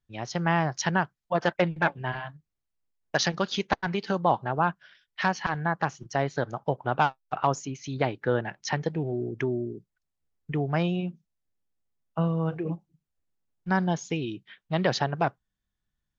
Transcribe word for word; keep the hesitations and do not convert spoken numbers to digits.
อย่างเงี้ยใช่ไหมฉันอะกลัวจะเป็นแบบนั้นแต่ฉันก็คิดตามที่เธอบอกนะว่าถ้าฉันน่ะตัดสินใจเสริมหน้าอกแล้วแบบเอาซีซีใหญ่เกินอ่ะฉันจะดูดูดูไม่เออดูนั่นน่ะสิงั้นเดี๋ยวฉันแบบ